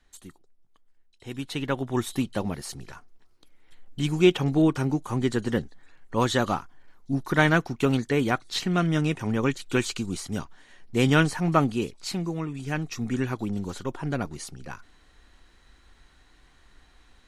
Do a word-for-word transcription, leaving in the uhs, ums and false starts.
수도 있고 대비책이라고 볼 수도 있다고 말했습니다. 미국의 정보 당국 관계자들은 러시아가 우크라이나 국경 일대에 약 칠만 명의 병력을 집결시키고 있으며 내년 상반기에 침공을 위한 준비를 하고 있는 것으로 판단하고 있습니다.